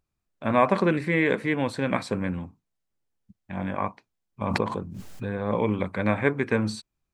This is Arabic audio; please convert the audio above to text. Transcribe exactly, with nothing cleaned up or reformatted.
انا اعتقد ان في في ممثلين احسن منه. يعني أعت- اعتقد، اقول لك انا احب تمثيل